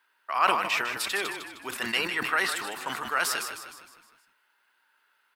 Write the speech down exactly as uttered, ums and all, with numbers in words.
Auto insurance too, with the Name Your Price tool from Progressive.